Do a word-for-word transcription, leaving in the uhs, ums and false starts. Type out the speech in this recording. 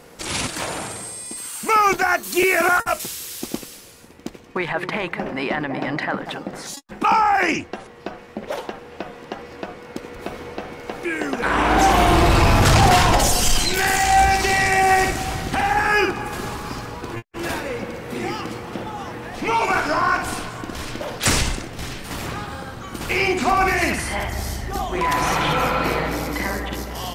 Move that gear up! We have taken the enemy intelligence. Aye! Medic! Help! Move it, lads! Incoming! Success. We have secured the enemy intelligence.